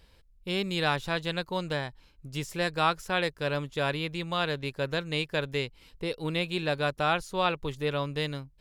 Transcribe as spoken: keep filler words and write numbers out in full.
एह् निराशाजनक होंदा ऐ जिसलै गाह्क साढ़े कर्मचारियें दी म्हारता दी कदर नेईं करदे ते उ'नें गी लगातार सोआल पुछदे रौंह्‌दे न।